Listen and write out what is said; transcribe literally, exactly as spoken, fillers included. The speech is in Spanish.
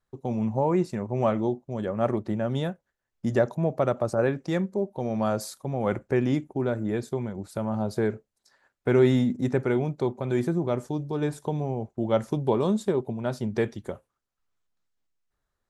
como un hobby, sino como algo, como ya una rutina mía. Y ya como para pasar el tiempo, como más como ver películas y eso me gusta más hacer. Pero y, y te pregunto, cuando dices jugar fútbol, ¿es como jugar fútbol once o como una sintética?